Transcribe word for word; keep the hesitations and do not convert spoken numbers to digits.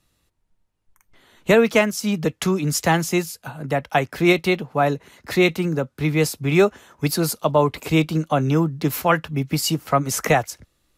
Here we can see the two instances uh, that I created while creating the previous video, which was about creating a new default V P C from scratch.